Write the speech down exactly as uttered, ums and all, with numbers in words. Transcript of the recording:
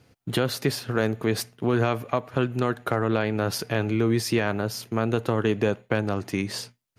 Justice Rehnquist would have upheld North Carolina's and Louisiana's mandatory death penalties.